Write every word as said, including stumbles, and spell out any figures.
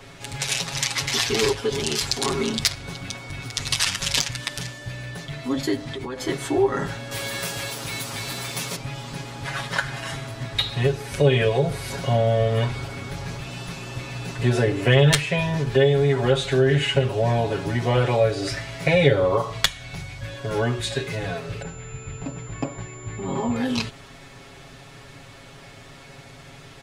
If you open these for me. What's it, what's it for? It says, um, is a vanishing daily restoration oil that revitalizes hair from roots to end. Alright.